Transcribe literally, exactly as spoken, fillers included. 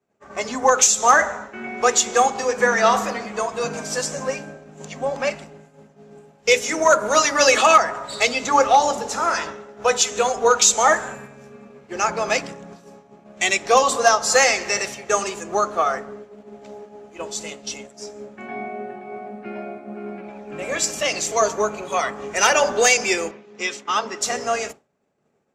and you work smart, but you don't do it very often and you don't do it consistently, you won't make it. If you work really, really hard and you do it all of the time, but you don't work smart, you're not going to make it. And it goes without saying that if you don't even work hard, you don't stand a chance. Now here's the thing as far as working hard, and I don't blame you if I'm the ten millionth